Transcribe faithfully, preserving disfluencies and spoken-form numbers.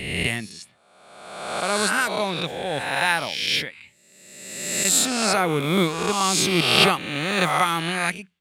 dentist. But I was not going to fall for that old trick. As soon as I would move, the monster would jump and found me like a